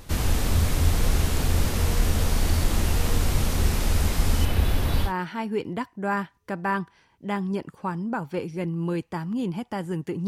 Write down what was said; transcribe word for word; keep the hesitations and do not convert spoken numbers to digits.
Và hai huyện Đắc Đoa, Ca Bang đang nhận khoán bảo vệ gần mười tám nghìn hectare rừng tự nhiên